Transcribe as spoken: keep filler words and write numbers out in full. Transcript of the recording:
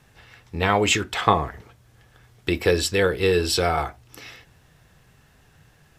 Now is your time, because there is uh,